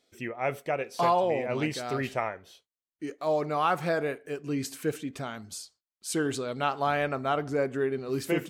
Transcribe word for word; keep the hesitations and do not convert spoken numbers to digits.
with you. I've got it sent oh, to me at least gosh. three times. Oh, no, I've had it at least fifty times. Seriously, I'm not lying. I'm not exaggerating. At least fifty,